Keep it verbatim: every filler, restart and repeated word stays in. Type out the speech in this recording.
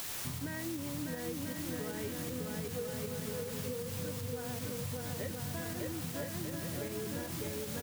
Man united right, right, right, supply, supply, supply, supply,